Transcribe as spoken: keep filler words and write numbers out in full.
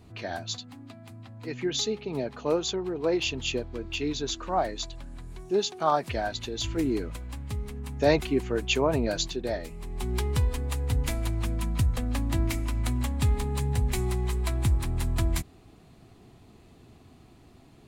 Cast. If you're seeking a closer relationship with Jesus Christ, this podcast is for you. Thank you for joining us today.